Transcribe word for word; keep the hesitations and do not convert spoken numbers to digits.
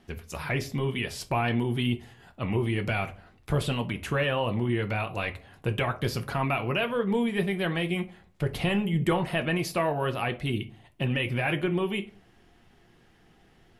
If it's a heist movie, a spy movie, a movie about personal betrayal, a movie about like the darkness of combat, whatever movie they think they're making, pretend you don't have any Star Wars I P and make that a good movie.